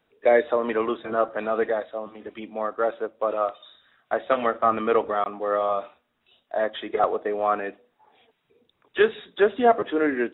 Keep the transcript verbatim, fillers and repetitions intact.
guys telling me to loosen up and other guys telling me to be more aggressive. But uh, I somewhere found the middle ground where uh, I actually got what they wanted. Just just the opportunity to